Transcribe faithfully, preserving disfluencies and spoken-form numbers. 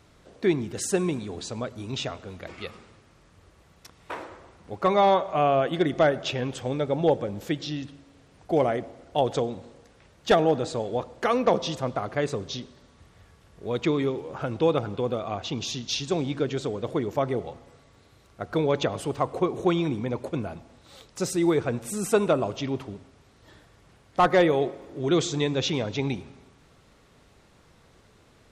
对你的生命有什么影响跟改变？我刚刚呃一个礼拜前从那个墨本飞机过来澳洲降落的时候，我刚到机场打开手机，我就有很多的很多的啊信息，其中一个就是我的会友发给我，啊跟我讲述他婚婚姻里面的困难。这是一位很资深的老基督徒，大概有五六十年的信仰经历。